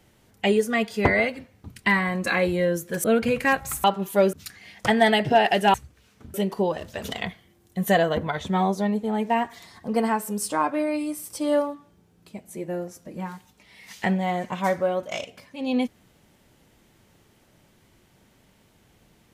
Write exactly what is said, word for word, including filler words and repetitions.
I use my Keurig, and I use this little K-Cups. I'll put frozen. And then I put a dollar and Cool Whip in there instead of like marshmallows or anything like that. I'm going to have some strawberries too. Can't see those, but yeah. And then a hard-boiled egg.